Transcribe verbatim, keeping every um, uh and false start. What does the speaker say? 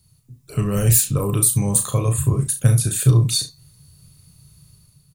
The Reichs Lotus most colorful, expensive films.